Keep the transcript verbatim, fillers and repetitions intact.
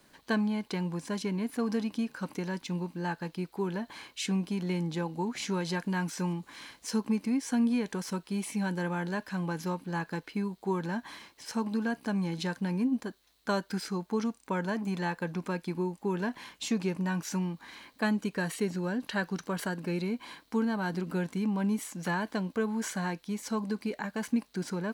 Tamye Tengbusa Jene Saudari Kaptela Jungup Lakaki Kola, Shungi Lenjogo, Shuajak Nangsung, Sokmitu, Sangi Atosoki, Sihadarwarla, Kangbazop Laka Piu Korla, Sokdula Tamya Jaknangin, Tatuso Puru Parla, Dilaka Dupakigo Kola, Shugeb Nangsung, Kantika Sezual, Thakur Prasad Gaire, Purna Badur Garti, Manish Zatang Prabhu Sahaki, Sokduki Akasmik Tusola,